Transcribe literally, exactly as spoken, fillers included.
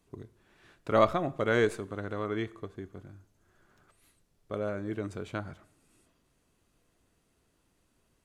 Porque trabajamos para eso, para grabar discos y para, para ir a ensayar.